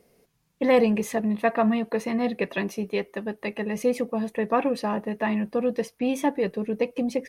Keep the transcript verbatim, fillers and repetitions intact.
Eleringist saab nüüd väga mõjukas energiatransiidi ettevõte, kelle seisukohast võib aru saada, et ainult turudest piisab ja turu tekkimiseks